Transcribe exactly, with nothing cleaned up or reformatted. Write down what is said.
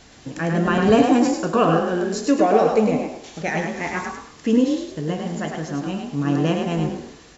I my left hand got uh, still got a lot of thing eh. Okay, I I finish the left hand side first. Okay, my left hand.